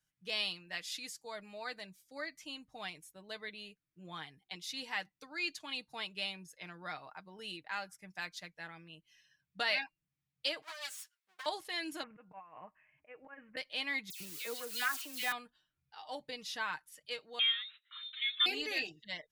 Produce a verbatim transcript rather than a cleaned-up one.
game that she scored more than fourteen points, the Liberty won. And she had three twenty-point games in a row, I believe. Alex can fact check that on me. But yeah. It was both ends of the ball. It was the energy. It was knocking down open shots. It was leadership.